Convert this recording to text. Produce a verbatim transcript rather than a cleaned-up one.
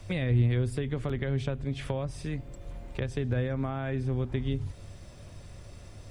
R. Eu sei que eu falei que ia rushar Trint Force, que essa ideia, mas eu vou ter que